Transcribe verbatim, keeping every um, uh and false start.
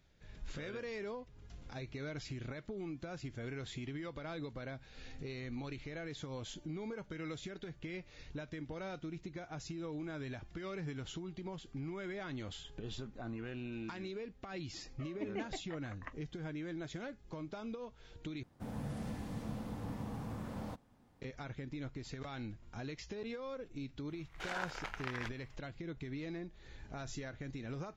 Febrero, hay que ver si repunta, si febrero sirvió para algo, para eh, morigerar esos números, pero lo cierto es que la temporada turística ha sido una de las peores de los últimos nueve años. Pero eso a nivel... A nivel país, nivel nacional. Esto es a nivel nacional, contando turismo. Eh, argentinos que se van al exterior y turistas eh, del extranjero que vienen hacia Argentina. Los datos